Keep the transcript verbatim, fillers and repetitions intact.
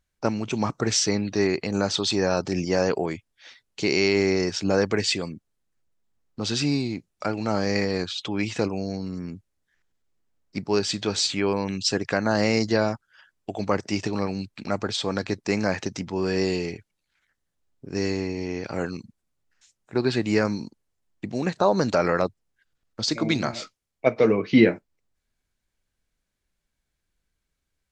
está mucho más presente en la sociedad del día de hoy, que es la depresión. No sé si alguna vez tuviste algún tipo de situación cercana a ella o compartiste con alguna persona que tenga este tipo de, de, a ver, creo que sería mm, tipo un estado mental, ¿verdad? No sé qué Una opinas. patología.